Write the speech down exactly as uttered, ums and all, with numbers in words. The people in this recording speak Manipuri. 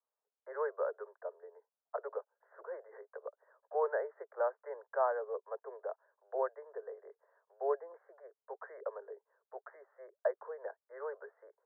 इरोइबा अदुम तमलिनी अदुगा सुगैदि हैतबा कोना ऐसे क्लास टेन कारबा मतुंगदा बोर्डिंग दा लेरे बोर्डिंग सिगी पुखरी अमा लै पुखरी सि अखोइना इरोइबा सि